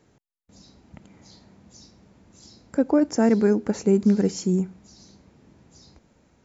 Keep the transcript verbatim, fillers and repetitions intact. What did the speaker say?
какой царь был последний в россии